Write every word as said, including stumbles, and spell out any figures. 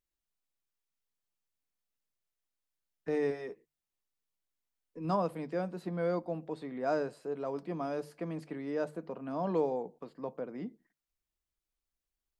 Eh, no, definitivamente sí me veo con posibilidades. Eh, La última vez que me inscribí a este torneo lo, pues, lo perdí.